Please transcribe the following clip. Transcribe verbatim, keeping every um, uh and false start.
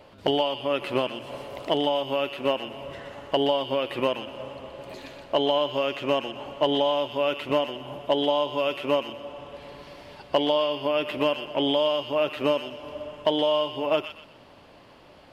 الله أكبر الله أكبر الله أكبر الله أكبر الله أكبر الله أكبر الله أكبر الله أكبر الله أكبر.